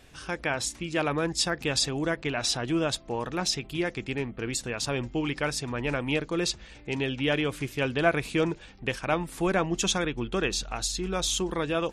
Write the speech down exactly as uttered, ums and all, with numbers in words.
Castilla-La Mancha, que asegura que las ayudas por la sequía que tienen previsto, ya saben, publicarse mañana miércoles en el Diario Oficial de la Región dejarán fuera a muchos agricultores. Así lo ha subrayado